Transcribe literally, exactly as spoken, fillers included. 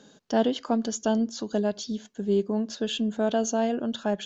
Dadurch kommt es dann zu Relativbewegung zwischen Förderseil und Treibstoff.